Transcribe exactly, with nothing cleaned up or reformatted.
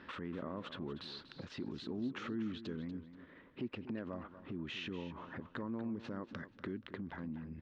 Frida afterwards that it was all True's doing. He could never, he was sure, have gone on without that good companion.